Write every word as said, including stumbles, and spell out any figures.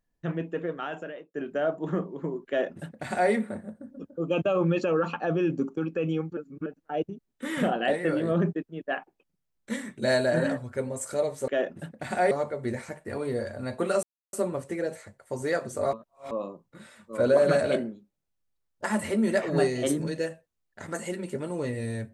متفق معاه، سرق التلتاب و- وك... ايوه وجدع ومشى وراح قابل الدكتور تاني يوم في المستشفى عادي. على الحته ايوه دي ايوه. موتتني ضحك. لا لا لا، هو كان مسخره بصراحه. ك- ايوه، هو كان بيضحكني قوي، انا كل اصلا ما افتكر اضحك، فظيع بصراحه. اه اه اه. فلا واحمد لا لا. حلمي. احمد حلمي، لا احمد واسمه ايه حلمي ده، احمد حلمي كمان.